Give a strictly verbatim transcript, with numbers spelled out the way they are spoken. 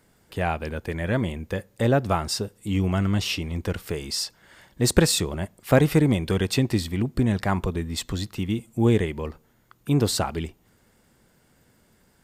Chiave da tenere a mente è l'Advanced Human Machine Interface. L'espressione fa riferimento ai recenti sviluppi nel campo dei dispositivi wearable, indossabili.